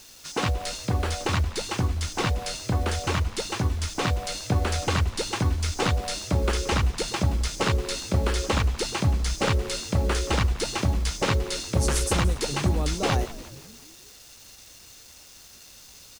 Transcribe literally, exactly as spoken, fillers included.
This is Atomic and you are light.